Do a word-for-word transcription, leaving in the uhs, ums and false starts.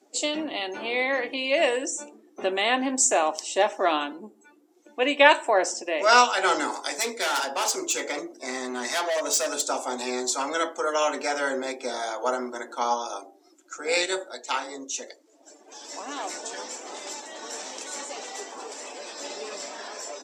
And here he is, the man himself, Chef Ron. What do you got for us today? Well, I don't know. I think uh, I bought some chicken, and I have all this other stuff on hand, so I'm going to put it all together and make uh, what I'm going to call a creative Italian chicken. Wow.